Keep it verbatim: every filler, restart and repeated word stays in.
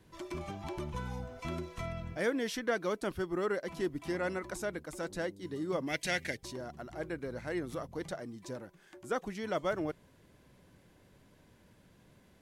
A yau ne shida ga watan Fabrairu ake bikin ranar ƙasa da ƙasa ta yaƙi da yi wa mata kaciya, al'adar da har yanzu akwai ta a Nijar. Za ku ji labarin